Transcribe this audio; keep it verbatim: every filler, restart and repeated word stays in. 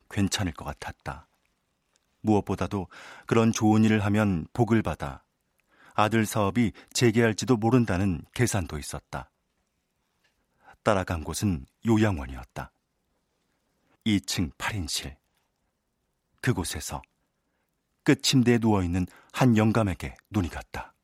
괜찮을 것 같았다. 무엇보다도 그런 좋은 일을 하면 복을 받아 아들 사업이 재개할지도 모른다는 계산도 있었다. 따라간 곳은 요양원이었다. 이 층 팔 인실. 그곳에서 끝 침대에 누워있는 한 영감에게 눈이 갔다.